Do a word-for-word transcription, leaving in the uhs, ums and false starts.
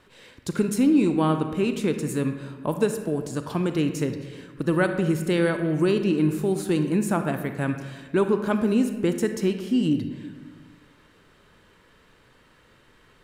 To continue, while the patriotism of the sport is accommodated, with the rugby hysteria already in full swing in South Africa, local companies better take heed.